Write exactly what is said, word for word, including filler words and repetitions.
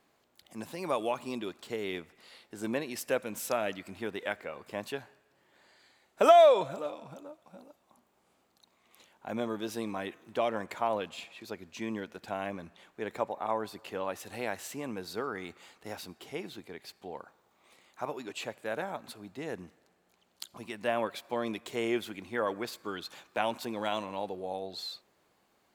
And the thing about walking into a cave is the minute you step inside, you can hear the echo, can't you? Hello, hello, hello, hello. I remember visiting my daughter in college. She was like a junior at the time, and we had a couple hours to kill. I said, hey, I see in Missouri they have some caves we could explore. How about we go check that out? And so we did. We get down, we're exploring the caves. We can hear our whispers bouncing around on all the walls.